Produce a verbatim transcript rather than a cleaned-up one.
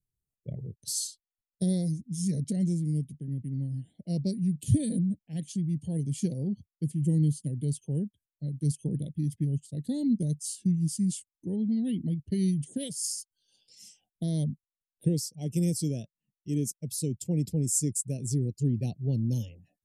That works. Uh, yeah, John doesn't even know what to bring up anymore. Uh, but you can actually be part of the show if you join us in our Discord at discord dot p h p arts dot com. That's who you see scrolling on the right. Mike Page, Chris. Um, Chris, I can answer that. It is episode twenty twenty-six point oh three point nineteen.